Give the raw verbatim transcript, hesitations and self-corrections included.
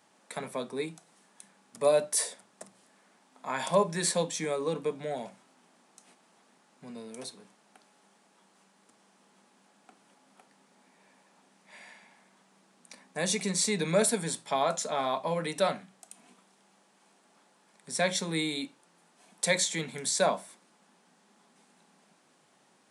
kind of ugly, but I hope this helps you a little bit more more than the rest of it. Now, as you can see, the most of his parts are already done. It's actually texturing himself.